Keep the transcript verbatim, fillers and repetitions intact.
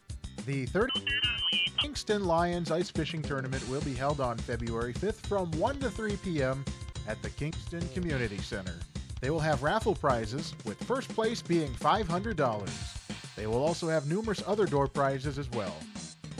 The third Kingston Lions Ice Fishing Tournament will be held on February fifth from one to three p m at the Kingston Community Center. They will have raffle prizes, with first place being five hundred dollars. They will also have numerous other door prizes as well.